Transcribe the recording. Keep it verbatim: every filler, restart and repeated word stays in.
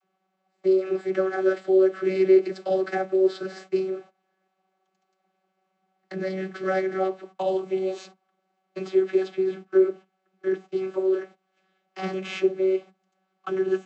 Theme, I don't have that folder created, it's all capitals, so it's theme. And then you drag and drop all of these into your P S P's root, your theme folder, and it should be under the